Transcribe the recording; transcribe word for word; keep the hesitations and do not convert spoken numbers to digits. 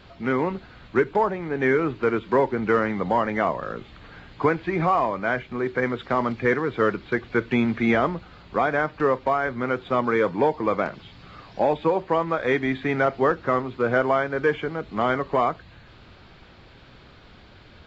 Noon, reporting the news that is broken during the morning hours. Quincy Howe, nationally famous commentator, is heard at six fifteen p.m., right after a five-minute summary of local events. Also from the A B C network comes the headline edition at nine o'clock.